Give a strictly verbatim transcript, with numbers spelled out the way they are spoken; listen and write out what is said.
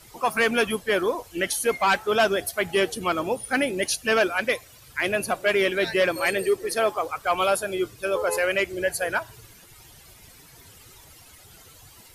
ఒక ఫ్రేమ్ లో చూపారు. నెక్స్ట్ పార్ట్ టూ లో అది ఎక్స్పెక్ట్ చేయొచ్చు మనము. కానీ నెక్స్ట్ లెవెల్ అంటే ఆయన సపరేట్ ఎలివేట్ చేయడం, ఆయన చూపిస్తారు ఒక కమల్ హాసన్ చూపించేది ఒక సెవెన్ ఎయిట్ మినిట్స్ అయినా